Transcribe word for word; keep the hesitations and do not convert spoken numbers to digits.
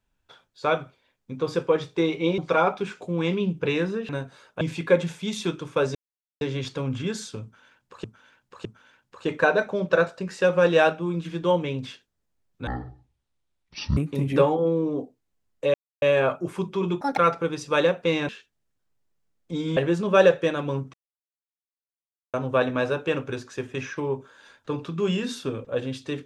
sabe? Então você pode ter N contratos com N empresas, né? Aí fica difícil tu fazer a gestão disso, porque, porque, porque cada contrato tem que ser avaliado individualmente, né? Entendi. Então, é, é o futuro do contrato para ver se vale a pena. E às vezes não vale a pena manter, não vale mais a pena o preço que você fechou. Então, tudo isso a gente teve